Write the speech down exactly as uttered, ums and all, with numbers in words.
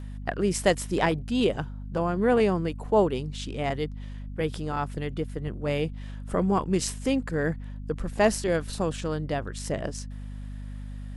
At least that's the idea, though I'm really only quoting," she added, breaking off in a different way, "from what Miss Thinker, the professor of social endeavor, says.